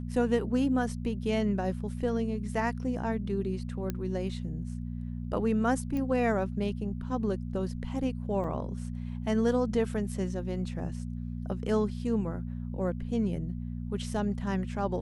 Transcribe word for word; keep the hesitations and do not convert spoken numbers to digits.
so that we must begin by fulfilling exactly our duties toward relations. But we must beware of making public those petty quarrels and little differences of interest, of ill humor or opinion, which sometimes trouble